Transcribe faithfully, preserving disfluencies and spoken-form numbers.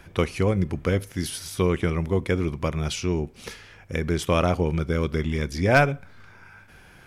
το χιόνι που πέφτει στο χιονοδρομικό κέντρο του Παρνασσού, στο αράχοβο μετέο τελεία τζι άρ.